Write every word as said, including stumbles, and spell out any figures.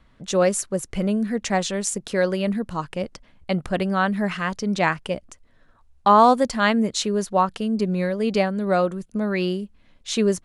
Joyce was pinning her treasures securely in her pocket and putting on her hat and jacket. All the time that she was walking demurely down the road with Marie, she was